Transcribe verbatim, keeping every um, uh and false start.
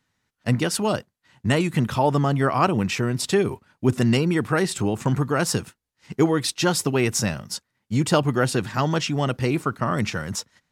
And guess what? Now you can call them on your auto insurance too with the Name Your Price tool from Progressive. It works just the way it sounds. You tell Progressive how much you want to pay for car insurance,